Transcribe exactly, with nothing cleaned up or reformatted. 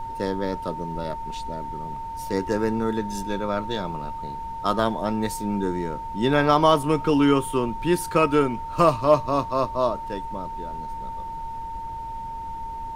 T V tadında yapmışlardır onu. S T V'nin öyle dizileri vardı ya amına koyayım. Adam annesini dövüyor. Yine namaz mı kılıyorsun? Pis kadın. Ha ha ha ha ha. Tekme atıyor annesine falan.